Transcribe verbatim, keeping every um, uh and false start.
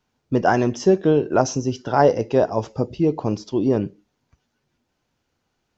Mit einem Zirkel lassen sich Dreiecke auf Papier konstruieren.